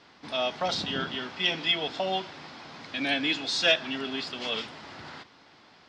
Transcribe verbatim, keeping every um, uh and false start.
uh, press your, your P M D will hold, and then these will set when you release the load.